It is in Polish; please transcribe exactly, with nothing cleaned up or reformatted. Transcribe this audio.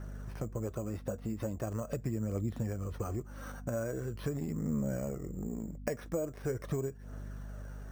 w Powiatowej Stacji Sanitarno-Epidemiologicznej we Wrocławiu, czyli ekspert, który